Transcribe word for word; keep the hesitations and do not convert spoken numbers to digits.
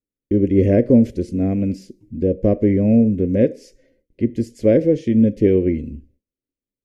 Über die Herkunft des Namens der Papillon de Metz gibt es zwei verschiedene Theorien.